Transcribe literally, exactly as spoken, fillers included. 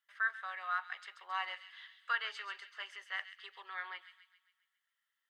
For a photo op, I took a lot of footage and went to places that people normally